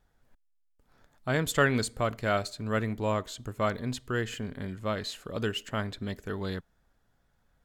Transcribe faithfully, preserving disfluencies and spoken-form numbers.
I am starting this podcast and writing blogs to provide inspiration and advice for others trying to make their way.